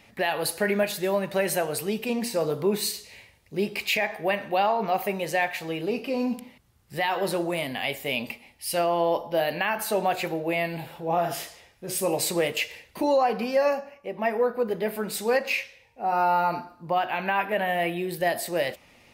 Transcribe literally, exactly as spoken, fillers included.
That was pretty much the only place that was leaking, so the boost leak check went well. Nothing is actually leaking. That was a win, I think. So the not so much of a win was this little switch. Cool idea. It might work with a different switch, um, but I'm not gonna use that switch.